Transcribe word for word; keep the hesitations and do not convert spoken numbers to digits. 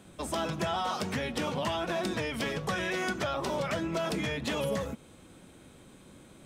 صلداك جبران اللي في طيبه وعلمه يجود